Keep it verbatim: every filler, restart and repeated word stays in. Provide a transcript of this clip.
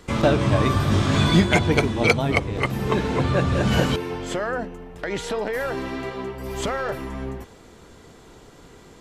Okay, you can pick up my mic here. Sir, are you still here? Sir?